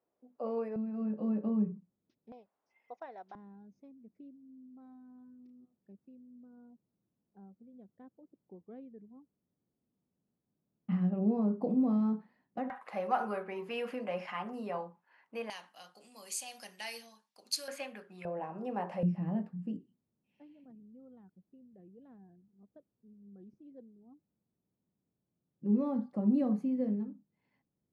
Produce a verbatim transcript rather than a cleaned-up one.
Ôi, ôi, ôi, ôi, ôi! Nè, có phải là bà xem cái phim, ơ, cái phim, ơ, ờ, cái gì nhỉ? Ca Phẫu thuật của Grey rồi, đúng không? À, đúng rồi, cũng, ờ, bắt thấy mọi người review phim đấy khá nhiều, nên là, ờ, cũng mới xem gần đây thôi, cũng chưa xem được nhiều lắm nhưng mà thấy khá là thú vị. Ê, nhưng mà hình như là cái phim đấy là nó tận, ừm, mấy season, đúng không? Đúng rồi, có nhiều season lắm.